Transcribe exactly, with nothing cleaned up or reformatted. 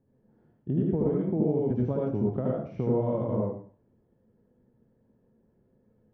І по ринку пішла чутка, що